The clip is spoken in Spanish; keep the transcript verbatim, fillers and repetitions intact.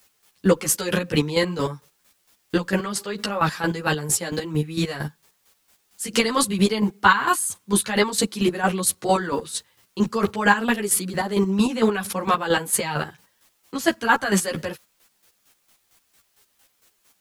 lo que estoy reprimiendo, lo que no estoy trabajando y balanceando en mi vida. Si queremos vivir en paz, buscaremos equilibrar los polos, incorporar la agresividad en mí de una forma balanceada. No se trata de ser perfecto.